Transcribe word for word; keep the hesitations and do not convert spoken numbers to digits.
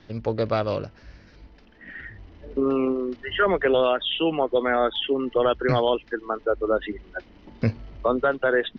in poche parole. Mm, diciamo che lo assumo come ho assunto la prima volta il mandato da sindaco, con tanta responsabilità.